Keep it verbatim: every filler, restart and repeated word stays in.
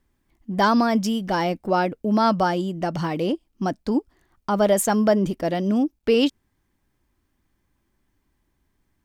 ದಾಮಾಜಿ ಗಾಯಕ್ವಾಡ್ ಉಮಾಬಾಯಿ ದಭಾಡೆ ಮತ್ತು ಅವರ ಸಂಬಂಧಿಕರನ್ನು ಪೇಶ್